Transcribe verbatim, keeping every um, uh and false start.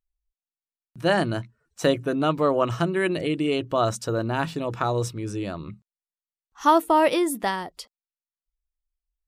Then, take the number one hundred eighty-eight bus to the National Palace Museum. How far is that?